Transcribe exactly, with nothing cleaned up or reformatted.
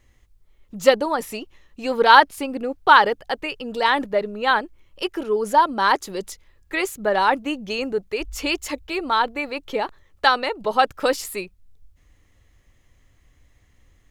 ਜਦੋਂ ਅਸੀਂ ਯੁਵਰਾਜ ਸਿੰਘ ਨੂੰ ਭਾਰਤ ਅਤੇ ਇੰਗਲੈਂਡ ਦਰਮਿਆਨ ਇੱਕ ਰੋਜ਼ਾ ਮੈਚ ਵਿੱਚ ਕ੍ਰਿਸ ਬਰਾਡ ਦੀ ਗੇਂਦ ਉੱਤੇ ਛੇ ਛੱਕੇ ਮਾਰਦੇ ਵੇਖਿਆ ਤਾਂ ਮੈਂ ਬਹੁਤ ਖੁਸ਼ ਸੀ।